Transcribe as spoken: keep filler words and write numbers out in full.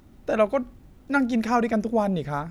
แต่เราก็นั่งกินข้าวด้วยกันทุกวันนี่คะ